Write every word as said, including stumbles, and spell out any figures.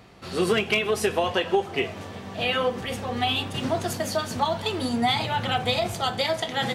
Zuzu, em quem você vota e por quê? Eu, principalmente, muitas pessoas votam em mim, né? Eu agradeço a Deus, agradeço